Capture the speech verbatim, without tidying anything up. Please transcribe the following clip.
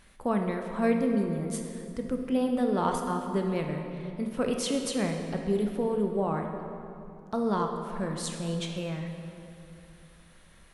Corner for her dominions to proclaim the loss of the mirror, and for its return a beautiful reward, a lock of her strange hair.